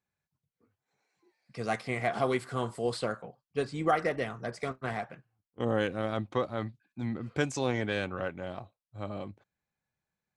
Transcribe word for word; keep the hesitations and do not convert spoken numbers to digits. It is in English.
because I can't have how we've come full circle. Just you write that down. That's going to happen. All right, I'm put I'm, I'm penciling it in right now. Um,